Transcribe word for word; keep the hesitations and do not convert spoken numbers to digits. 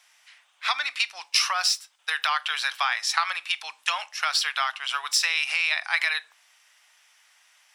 How many people trust their doctor's advice? How many people don't trust their doctors or would say, hey, I, I got to